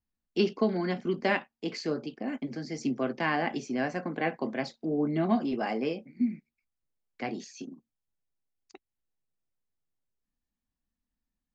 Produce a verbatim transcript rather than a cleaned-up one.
es como una fruta exótica, entonces importada, y si la vas a comprar, compras uno y vale carísimo.